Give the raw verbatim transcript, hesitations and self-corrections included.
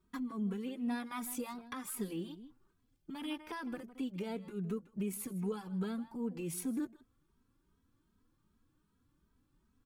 membeli nanas yang asli, mereka bertiga duduk di sebuah bangku di sudut